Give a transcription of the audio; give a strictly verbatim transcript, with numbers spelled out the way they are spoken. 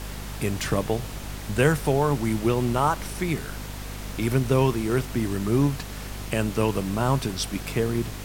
in trouble. Therefore we will not fear, even though the earth be removed, and though the mountains be carried